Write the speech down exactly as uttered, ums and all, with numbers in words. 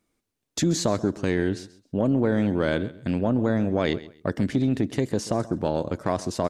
Two soccer players, one wearing red and one wearing white, are competing to kick a soccer ball across a soccer